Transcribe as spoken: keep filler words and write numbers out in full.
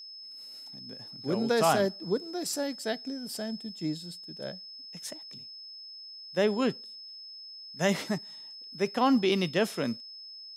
Wouldn't they say? Wouldn't they say exactly the same to Jesus today? Exactly. They would. They, they can't be any different.